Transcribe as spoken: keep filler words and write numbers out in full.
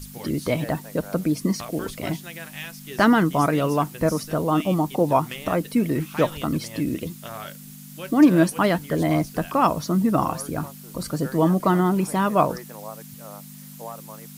tehdä, jotta bisnes kulkee. Tämän varjolla perustellaan oma kova tai tyly johtamistyyli. Moni myös ajattelee, että kaos on hyvä asia, koska se tuo mukanaan lisää valtaa.